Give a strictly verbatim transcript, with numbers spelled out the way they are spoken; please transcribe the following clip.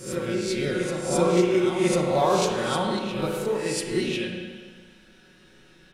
So, this year. It's a, so it, it's a large amount, but for its region.